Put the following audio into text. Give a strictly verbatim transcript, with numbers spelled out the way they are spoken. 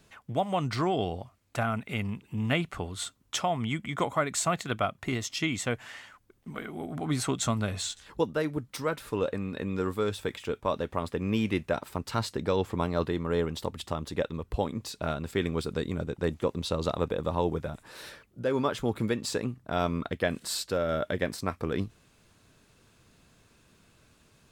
one one draw down in Naples. Tom, you, you got quite excited about P S G, so what were your thoughts on this? Well, they were dreadful in, in the reverse fixture at Parc des Princes. They needed that fantastic goal from Angel Di Maria in stoppage time to get them a point, uh, and the feeling was that they, you know, that they'd got themselves out of a bit of a hole with that. They were much more convincing um, against uh, against Napoli.